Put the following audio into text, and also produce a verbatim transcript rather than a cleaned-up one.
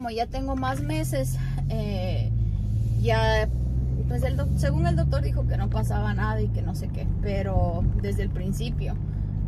Como ya tengo más meses, eh, ya, pues el, según el doctor dijo que no pasaba nada y que no sé qué, pero desde el principio